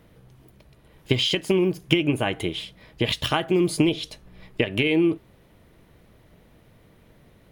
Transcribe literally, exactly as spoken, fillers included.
Wir schätzen uns gegenseitig. Wir streiten uns nicht. Wir gehen